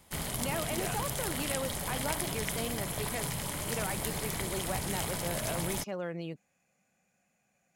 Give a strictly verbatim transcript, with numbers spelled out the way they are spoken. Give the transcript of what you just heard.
No, and yeah. it's also, you know, it's, I love that you're saying this because, you know, I just recently went and met with a, a retailer in the U K